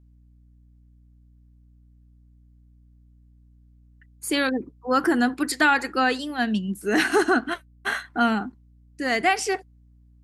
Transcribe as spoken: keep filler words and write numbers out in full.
Siri，我可能不知道这个英文名字，嗯，对，但是